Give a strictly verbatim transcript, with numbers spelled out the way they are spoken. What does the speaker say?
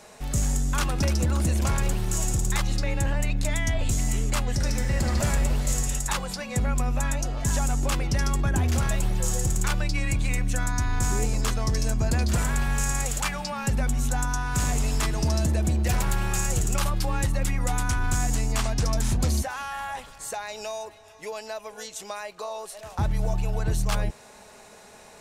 I'ma make it lose his mind. I just made a hundred K. It was quicker than a line. I was swinging from a vine. Tryna pull me down, but I climbed. I'ma get it, keep trying. There's no reason for the grind. We the ones that be sliding, they the ones that be dying. Know my boys that be riding, and my door's suicide. Side note, you will never reach my goals. I be walking with a slime.